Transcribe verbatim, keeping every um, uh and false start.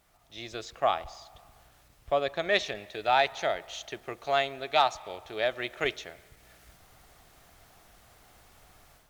Jesus Christ, for the commission to thy church to proclaim the gospel to every creature.